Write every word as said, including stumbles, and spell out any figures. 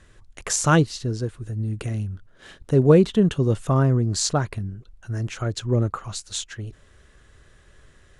excited as if with a new game. They waited until the firing slackened and then tried to run across the street.